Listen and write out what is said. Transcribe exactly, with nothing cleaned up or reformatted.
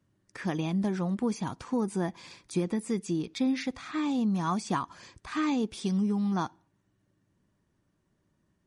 可怜的绒布小兔子觉得自己真是太渺小，太平庸了。